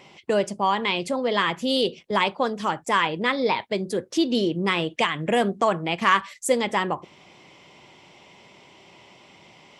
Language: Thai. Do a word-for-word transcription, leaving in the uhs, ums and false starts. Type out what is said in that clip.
โดยเฉพาะในช่วงเวลาที่หลายคนถอดใจนั่นแหละเป็นจุดที่ดีในการเริ่มต้นนะคะซึ่งอาจารย์บอก